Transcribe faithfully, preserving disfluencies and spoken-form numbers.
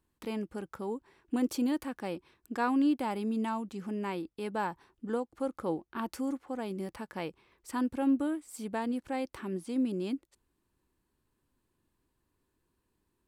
ट्रेनफोरखौ मोनथिनो थाखाय गावनि दारिमिनाव दिहुन्नाय एबा ब्लगफोरखौ आथुर फरायनो थाखाय सानफ्रोमबो जिबानिफ्राय थामजि मिनिट।